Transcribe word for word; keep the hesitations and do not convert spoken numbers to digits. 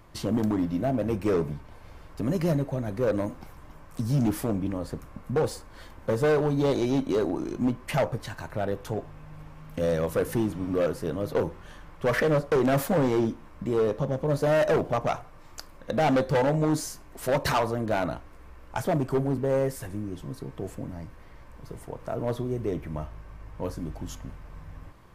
she memory di na me ne girl bi te me ne girl ne ko na girl no yi ni phone bi no say boss pese wo ye me twa picture kakra de to eh of Facebook no say no oh to hwe no eh na phone ye the papa papa say oh papa that me turn almost four thousand Ghana as one become almost be seven years no say to phone nine so four thousand was we dey adwuma was in the school